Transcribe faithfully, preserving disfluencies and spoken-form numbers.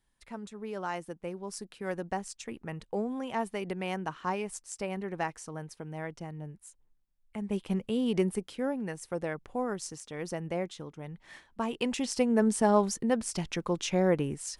come to realize that they will secure the best treatment only as they demand the highest standard of excellence from their attendants. And they can aid in securing this for their poorer sisters and their children by interesting themselves in obstetrical charities.